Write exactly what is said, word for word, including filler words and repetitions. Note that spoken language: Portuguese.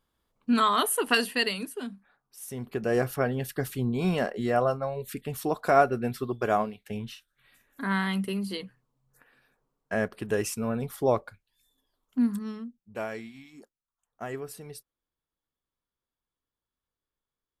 Nossa, faz diferença? Sim, porque daí a farinha fica fininha e ela não fica enflocada dentro do brownie, entende? Ah, entendi. É, porque daí senão ela enfloca. Uhum. Daí, aí você